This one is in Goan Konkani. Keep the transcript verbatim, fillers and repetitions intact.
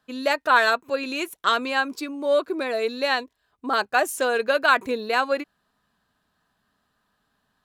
इल्ल्या काळा पयलींच आमी आमची मोख मेळयल्ल्यान म्हाका सर्ग गांठिल्ल्यावरी